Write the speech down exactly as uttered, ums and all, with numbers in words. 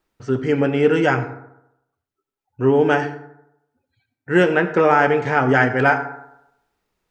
หนังสือพิมพ์วันนี้หรือยังรู้ไหมเรื่องนั้นกลายเป็นข่าวใหญ่ไปละ